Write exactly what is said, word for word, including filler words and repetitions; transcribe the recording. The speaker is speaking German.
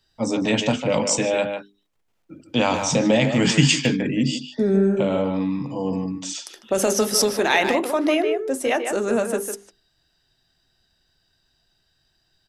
Also in der Staffel auch sehr, ja, sehr merkwürdig, finde ich. Mhm. Ähm, und Was hast du so für einen Eindruck von dem bis jetzt? Also das ist jetzt